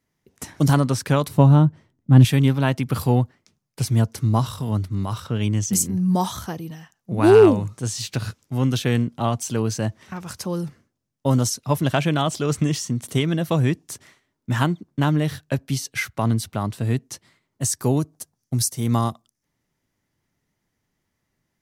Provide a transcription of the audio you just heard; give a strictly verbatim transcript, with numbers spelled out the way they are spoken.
Und habt ihr das gehört vorher? Wir haben eine schöne Überleitung bekommen, dass wir die Macher und Macherinnen sind. Wir sind Macherinnen. Wow, uh. das ist doch wunderschön anzuhören. Einfach toll. Und was hoffentlich auch schön anzuhören ist, sind die Themen von heute. Wir haben nämlich etwas Spannendes geplant für heute. Es geht um das Thema